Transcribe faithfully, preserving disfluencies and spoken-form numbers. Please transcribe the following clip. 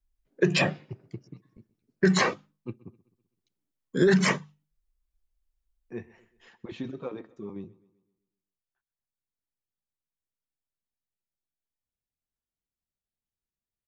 Üç. Üç. Üç. Eh, oui, je suis d'accord avec toi, oui.